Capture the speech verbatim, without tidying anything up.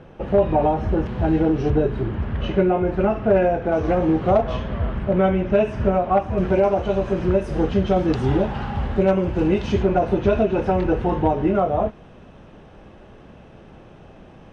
Fotbal astăzi, la nivelul județului. Și când l-am menționat pe, pe Adrian Lucaci, îmi amintesc că asta, în perioada aceasta se întâlnesc vreo cinci ani de zile, când am întâlnit și când Asociația Județeană de Fotbal din Arad